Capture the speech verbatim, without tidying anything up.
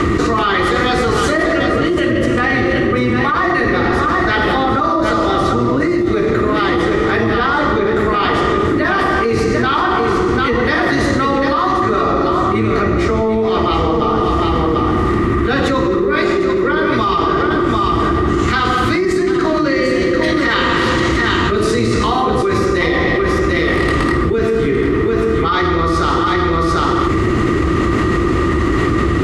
Christ, and as the sacred reading today reminded us that for those of us who live with Christ and die with Christ, death is not, is not death is no longer in control of our life. Our life. That your great grandmother, grandmother have physically passed, but she's always there, was there with you, with by your side, by your side.